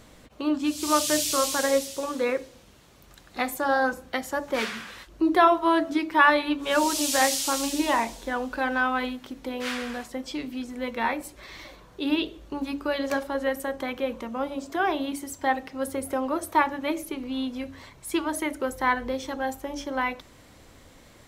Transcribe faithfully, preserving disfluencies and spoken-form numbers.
indique uma pessoa para responder essa, essa tag. Então eu vou indicar aí Meu Universo Familiar, que é um canal aí que tem bastante vídeos legais. E indico eles a fazer essa tag aí, tá bom, gente? Então é isso, espero que vocês tenham gostado desse vídeo. Se vocês gostaram, deixa bastante like.